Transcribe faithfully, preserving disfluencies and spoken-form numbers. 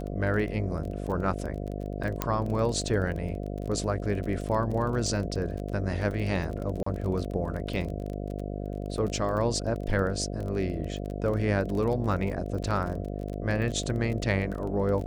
Merry England for nothing, and Cromwell's tyranny was likely to be far more resented than the heavy hand of one who was born a king. So Charles at Paris and Liege, though he had little money at the time, managed to maintain a royal